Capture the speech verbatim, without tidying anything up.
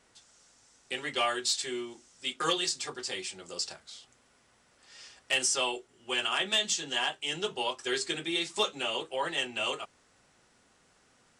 in regards to the earliest interpretation of those texts. And so when I mention that in the book, there's going to be a footnote or an endnote.